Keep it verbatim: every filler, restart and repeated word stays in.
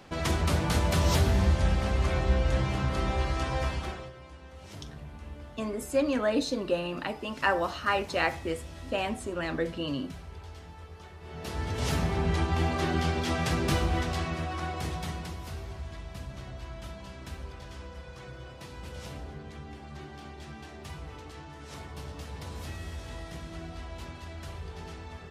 In the simulation game, I think I will hijack this fancy Lamborghini.